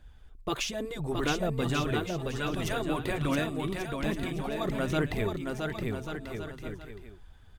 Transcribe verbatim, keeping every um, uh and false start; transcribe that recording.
पक्ष्यांनी घुबडाला बजावले बजावले तुझ्या मोठ्या डोळ्या मोठ्या डोळ्यात टिंकूवर नजर ठेव नजर ठेव नजर ठेव